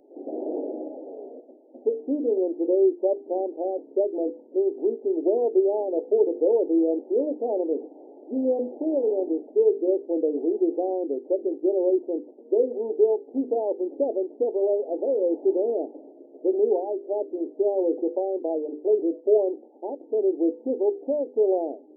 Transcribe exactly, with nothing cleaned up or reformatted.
Succeeding in today's subcompact segment means reaching well beyond affordability and fuel economy. G M clearly understood this when they redesigned the second-generation Daewoo-built two thousand seven Chevrolet Aveo sedan. The new eye-catching shell is defined by inflated forms accented with chiseled character lines.